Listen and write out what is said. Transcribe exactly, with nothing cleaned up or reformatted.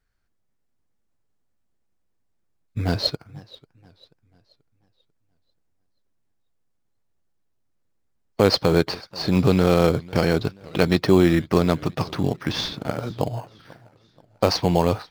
Ma sœur, ma sœur, ma sœur, ma sœur, ma sœur, ma sœur. Ouais, c'est pas bête. C'est une bonne euh, période. La météo est bonne un peu partout en plus. Euh, bon, à ce moment-là.